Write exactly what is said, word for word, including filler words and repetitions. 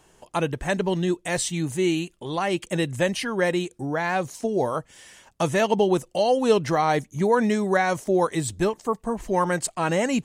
on a dependable new S U V like an adventure-ready RAV four. Available with all-wheel drive, your new RAV four is built for performance on any